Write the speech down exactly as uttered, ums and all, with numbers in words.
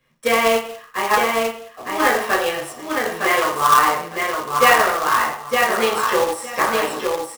Day, I have day, I one of the funniest men alive, men alive, dead or alive, dead or alive. His name's Joel Scott. His name's Joel